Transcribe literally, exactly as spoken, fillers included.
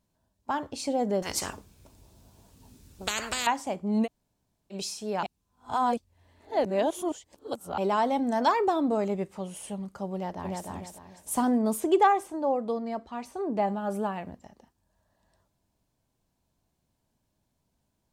Ben işi reddedeceğim. Ben bayağı şey ne bir şey ya. Ay ne diyorsunuz? El alem ne der ben böyle bir pozisyonu kabul edersin? Sen nasıl gidersin de orada onu yaparsın demezler mi dedi.